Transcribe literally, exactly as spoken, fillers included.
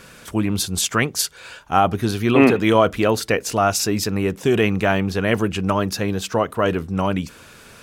Williamson's strengths, uh, because if you looked mm. at the I P L stats last season, he had thirteen games, an average of nineteen, a strike rate of ninety.